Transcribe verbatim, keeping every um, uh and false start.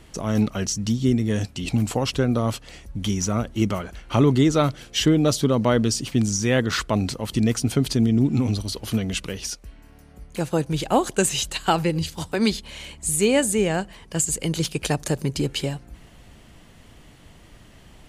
ein als diejenige, die ich nun vorstellen darf, Gesa Eberl. Hallo Gesa, schön, dass du dabei bist. Ich bin sehr gespannt auf die nächsten fünfzehn Minuten unseres offenen Gesprächs. Ja, freut mich auch, dass ich da bin. Ich freue mich sehr, sehr, dass es endlich geklappt hat mit dir, Pierre.